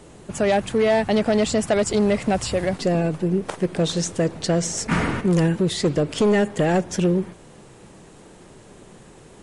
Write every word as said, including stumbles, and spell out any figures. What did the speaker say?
co ja czuję, a niekoniecznie stawiać innych nad siebie. Chciałabym wykorzystać czas na pójście do kina, teatru.